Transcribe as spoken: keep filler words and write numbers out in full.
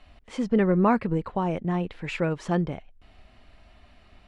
This has been a remarkably quiet night for Shrove Sunday.